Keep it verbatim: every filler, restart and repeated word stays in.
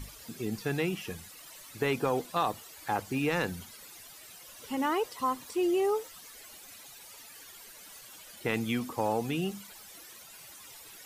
Intonation. They go up at the end. Can I talk to you? Can you call me?